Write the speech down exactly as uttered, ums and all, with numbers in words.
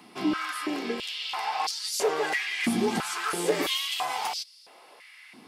What you say?